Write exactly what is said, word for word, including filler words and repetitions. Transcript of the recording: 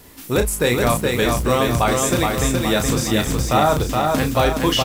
Let's take off the bass drum by selecting the associated tab and by pushing